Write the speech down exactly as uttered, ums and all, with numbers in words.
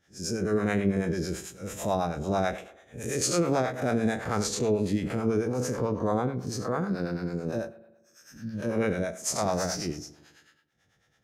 the remaining edges of, of five. Like, it's sort of like kind of that kind of spongy, kind of, what's it called, grind? Is it grind? No, no, no, no, no. That, whatever that style that is.